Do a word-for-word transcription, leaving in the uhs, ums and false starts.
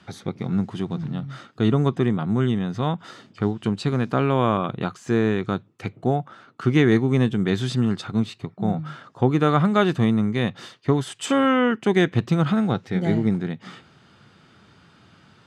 수밖에 없는 구조거든요. 음. 그러니까 이런 것들이 맞물리면서 결국 좀 최근에 달러화 약세가 됐고 그게 외국인의 좀 매수 심리를 자극시켰고 음. 거기다가 한 가지 더 있는 게 결국 수출 쪽에 베팅을 하는 것 같아요. 네. 외국인들이.